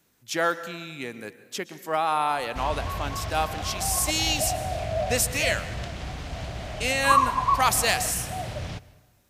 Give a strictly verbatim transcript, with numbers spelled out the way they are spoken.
jerky and the chicken fry and all that fun stuff, and she sees this deer in process.